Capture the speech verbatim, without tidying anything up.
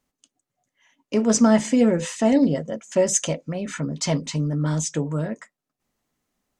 It was my fear of failure that first kept me from attempting the masterwork.